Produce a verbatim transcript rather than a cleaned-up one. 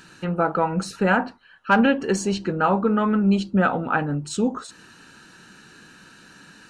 in Waggons fährt, handelt es sich genau genommen nicht mehr um einen Zug,